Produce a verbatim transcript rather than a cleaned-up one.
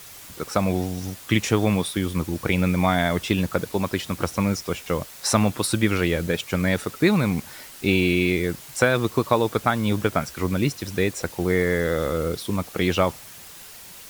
Так само в ключовому союзнику України немає очільника дипломатичного представництва, що само по собі вже є дещо неефективним. І це викликало питання і в британських журналістів, здається, коли Сунак приїжджав